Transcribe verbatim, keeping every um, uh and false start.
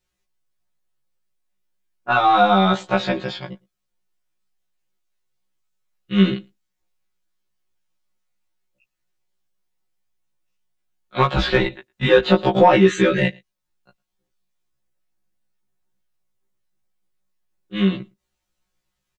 ああ、確かに確かに。うん。まあ確かに。いや、ちょっと怖いですよね。うん。